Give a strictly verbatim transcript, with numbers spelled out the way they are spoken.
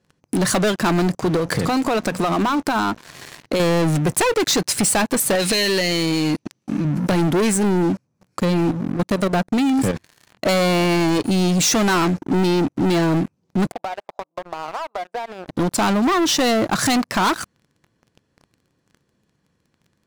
לחבר כמה נקודות. Okay. קודם כל, אתה כבר אמרת, ובצדק שתפיסת הסבל באינדואיזם, whatever that means, okay. היא שונה מהמקובל לפחות במערב, ועל זה אני רוצה לומר שאכן כך,